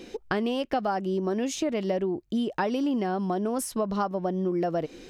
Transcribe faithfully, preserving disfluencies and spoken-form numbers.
ಅನೇಕವಾಗಿ ಮನುಷ್ಯರೆಲ್ಲರೂ ಈ ಅಳಿಲಿನ ಮನೋಸ್ವಭಾವವನ್ನುಳ್ಳವರೇ.